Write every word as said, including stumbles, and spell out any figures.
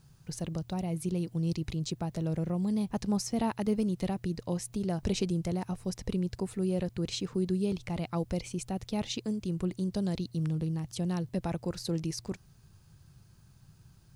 Cu sărbătoarea Zilei Unirii Principatelor Române, atmosfera a devenit rapid ostilă. Președintele a fost primit cu fluierături și huiduieli care au persistat chiar și în timpul intonării imnului național. Pe parcursul discursului